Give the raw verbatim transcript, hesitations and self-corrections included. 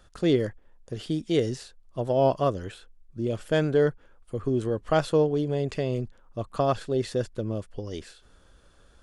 clear that he is, of all others, the offender for whose repressal we maintain a costly system of police.